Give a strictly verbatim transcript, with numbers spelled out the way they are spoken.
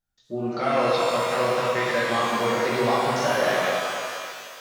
School का और सब पत्थर-वत्थर फेंक रहे हैं, तो वहाँ पे बोल रहे थे कि वापस आ जाएगा।